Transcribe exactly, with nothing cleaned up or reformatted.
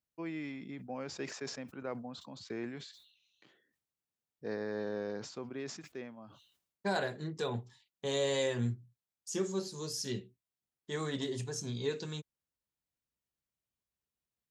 E, e bom, eu sei que você sempre dá bons conselhos é, sobre esse tema. Cara, então, é, se eu fosse você, eu iria, tipo assim, eu também